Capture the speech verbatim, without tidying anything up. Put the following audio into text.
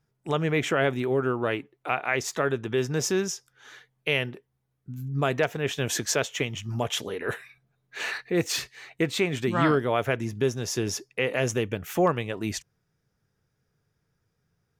let me make sure I have the order right. I, I started the businesses, and my definition of success changed much later. It's it changed a right. year ago. I've had these businesses as they've been forming, at least.